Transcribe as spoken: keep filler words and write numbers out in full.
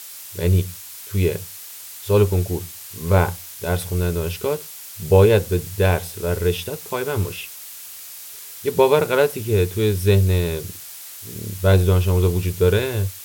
یعنی توی سال کنکور و درس خوندن دانشگاه باید به درس و رشتت پایبند باشی. یه باور غلطی که توی ذهن بعضی دانش آموزا وجود داره